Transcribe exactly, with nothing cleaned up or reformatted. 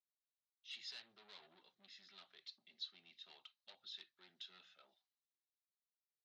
She sang the role of Missus Lovett in Sweeney Todd opposite Bryn Terfel.